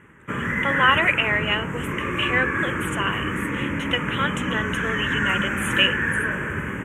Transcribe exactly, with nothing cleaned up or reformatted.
The latter area was comparable in size to the continental United States.